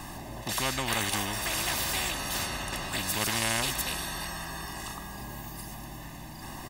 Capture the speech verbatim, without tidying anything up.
Důkladnou vraždu. Výborně.